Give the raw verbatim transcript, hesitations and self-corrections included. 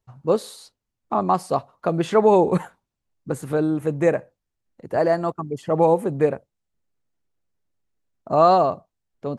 بص، عمل معاه الصح، كان بيشربه هو بس في ال... في الدرة. اتقال يعني ان هو كان بيشربه هو في الدرة. اه. انت